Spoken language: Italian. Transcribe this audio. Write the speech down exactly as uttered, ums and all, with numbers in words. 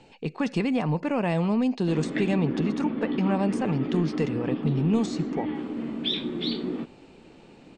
E quel che vediamo per ora è un aumento dello spiegamento di truppe e un avanzamento ulteriore, quindi non si può